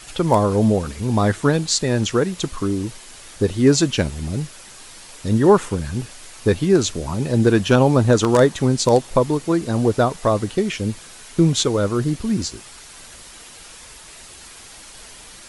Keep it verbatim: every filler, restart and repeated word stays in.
Tomorrow morning my friend stands ready to prove that he is a gentleman, and your friend that he is one, and that a gentleman has a right to insult publicly and without provocation whomsoever he pleases.